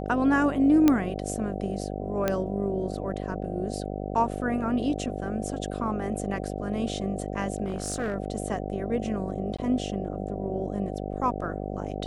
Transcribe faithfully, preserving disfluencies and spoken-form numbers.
I will now enumerate some of these royal rules or taboos, offering on each of them such comments and explanations as may serve to set the original intention of the rule in its proper light.